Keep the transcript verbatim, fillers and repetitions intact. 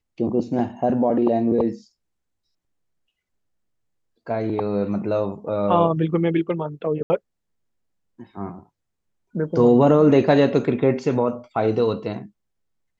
क्योंकि उसमें हर body language का ये मतलब हाँ अ, बिल्कुल, मैं बिल्कुल मानता हूँ ये बात। हाँ, बिल्कुल तो मानता हूँ। ओवरऑल देखा जाए तो क्रिकेट से बहुत फायदे होते हैं।